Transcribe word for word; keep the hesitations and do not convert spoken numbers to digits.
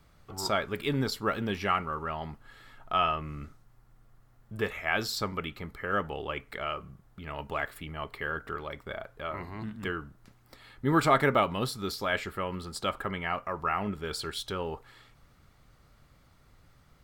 side, like in this in the genre realm, um, that has somebody comparable, like uh, you know, a black female character like that. Uh, mm-hmm. They're, I mean, we're talking about most of the slasher films and stuff coming out around this are still